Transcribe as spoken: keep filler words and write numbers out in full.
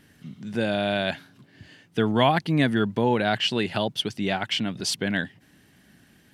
the the rocking of your boat actually helps with the action of the spinner.